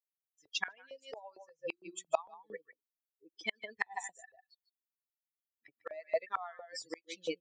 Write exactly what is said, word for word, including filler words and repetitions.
China always has a huge boundary. We can't pass that. My credit card is reaching its